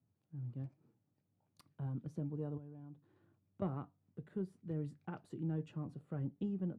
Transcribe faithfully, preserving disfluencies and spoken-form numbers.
There we go. Um, assemble the other way around. But because there is absolutely no chance of fraying, even at